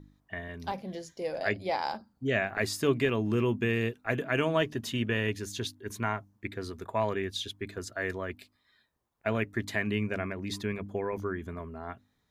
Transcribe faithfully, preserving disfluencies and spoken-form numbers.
and I can just do it. I, yeah. Yeah. I still get a little bit. I, I don't like the tea bags. It's just, it's not because of the quality. It's just because I like, I like pretending that I'm at least doing a pour over, even though I'm not.